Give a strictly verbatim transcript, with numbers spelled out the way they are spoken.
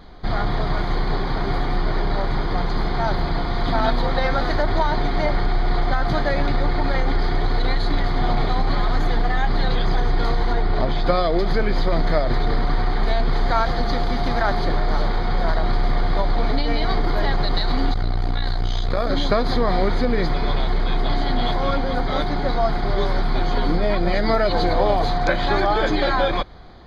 Tako da imate da platite, tako da ili dokument. Rešili smo to, ovo se vraćali, sad da ovaj... A šta, uzeli su vam kartu? Ne, karta će biti vraćena, naravno. Ne, nemam kod sebe, nemam ništa dokumenta. Šta su vam uzeli? Onda napustite vozilo. Ne, ne morate, o, prešovanje.